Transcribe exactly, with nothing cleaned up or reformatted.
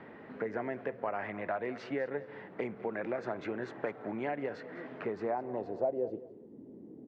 precisamente para generar el cierre e imponer las sanciones pecuniarias que sean necesarias.